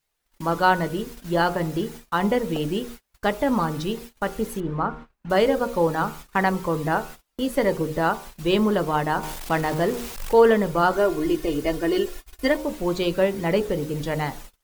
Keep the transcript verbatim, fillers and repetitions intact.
మగానది, యాగంటి, అండర్వేది, కట్టమాంజి, పట్టిసీమ, భైరవకోన, హణంకొండ, ஈசரகுட்ட, வேமுலவாட, பனகல், கோலனுபாக உள்ளிட்ட இடங்களில் சிறப்பு பூஜைகள் நடைபெறுகின்றன.